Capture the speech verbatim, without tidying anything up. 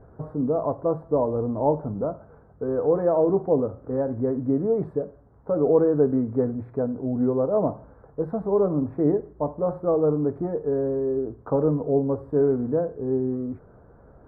Aslında Atlas Dağları'nın altında e, oraya Avrupalı eğer gel, geliyor ise tabii oraya da bir gelmişken uğruyorlar ama esas oranın şeyi Atlas Dağları'ndaki e, karın olması sebebiyle e,